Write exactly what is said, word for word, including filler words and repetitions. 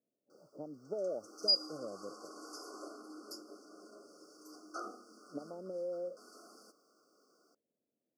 Han vakar över oss. När man eh,